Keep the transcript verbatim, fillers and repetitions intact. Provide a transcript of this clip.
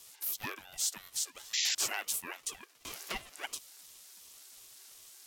Flat on stones, transfer to